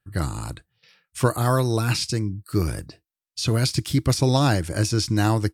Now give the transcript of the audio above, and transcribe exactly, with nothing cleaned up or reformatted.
God, for our lasting good, so as to keep us alive, as is now the